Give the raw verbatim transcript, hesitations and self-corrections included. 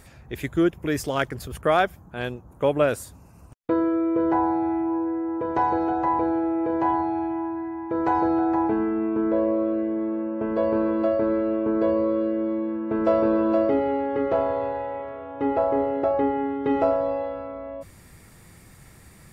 If you could, please like and subscribe, and God bless.